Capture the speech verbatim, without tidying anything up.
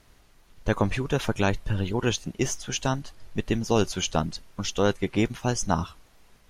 Der Computer vergleicht periodisch den Ist-Zustand mit dem Soll-Zustand und steuert gegebenenfalls nach.